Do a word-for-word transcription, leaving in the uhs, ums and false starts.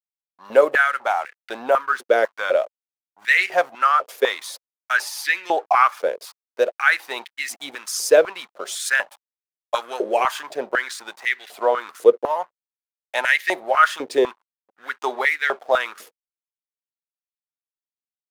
No doubt about it. The numbers back that up. They have not faced a single offense that I think is even seventy percent of what Washington brings to the table throwing the football. And I think Washington, with the way they're playing